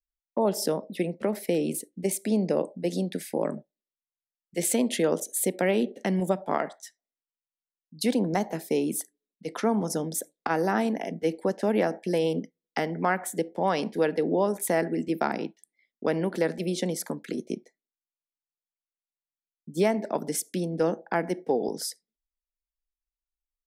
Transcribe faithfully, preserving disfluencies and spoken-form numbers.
Also, during prophase, the spindle begins to form. The centrioles separate and move apart. During metaphase, the chromosomes align at the equatorial plane and marks the point where the whole cell will divide, when nuclear division is completed. The end of the spindle are the poles.